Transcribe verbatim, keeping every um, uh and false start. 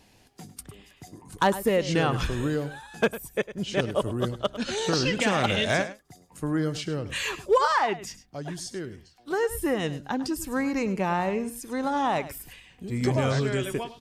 I said Shirley, no. For real? I said Shirley, no. for real? Shirley, you trying to act? For real, Shirley? What? Are you serious? Listen, I'm just reading, guys. Relax. Do you know who this is?